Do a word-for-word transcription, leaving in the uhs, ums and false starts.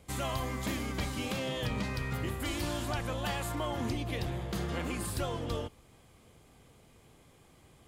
song to begin. He feels like the last Mohican when he's solo.